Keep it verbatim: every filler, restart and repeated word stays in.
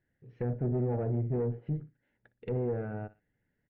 C'est un peu démoralisé aussi. Et, euh,